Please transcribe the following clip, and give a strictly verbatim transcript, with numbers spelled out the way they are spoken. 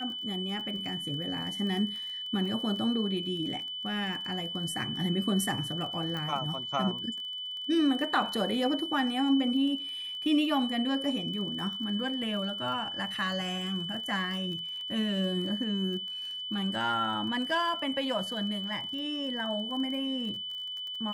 งานเนี้ยเป็นการเสียเวลาฉะนั้นมันก็ควรต้องดูดีๆแหละว่าอะไรควรสั่งอะไรไม่ควรสั่งสำหรับออนไลน์เนาะค่อนข้างแต่มันก็อืมมันก็ตอบโจทย์ได้เยอะเพราะทุกวันนี้มันเป็นที่ที่นิยมกันด้วยก็เห็นอยู่เนาะมันรวดเร็วแล้วก็ราคาแรงเข้าใจเออก็คือมันก็มันก็เป็นประโยชน์ส่วนหนึ่งแหละที่เราก็ไม่ได้